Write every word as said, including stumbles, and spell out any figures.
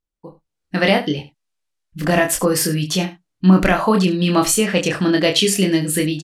Вряд ли. В городской суете мы проходим мимо всех этих многочисленных заведений.